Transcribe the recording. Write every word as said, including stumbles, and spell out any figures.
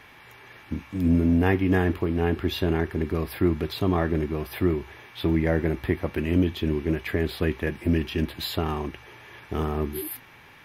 ninety-nine point nine percent aren't going to go through, but some are going to go through. So we are going to pick up an image, and we're going to translate that image into sound. Uh,